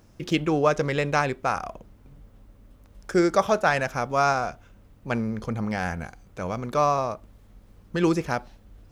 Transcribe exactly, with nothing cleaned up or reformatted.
คิดดูว่าจะไม่เล่นได้หรือเปล่าคือก็เข้าใจนะครับว่ามันคนทำงานอะแต่ว่ามันก็ไม่รู้สิครับ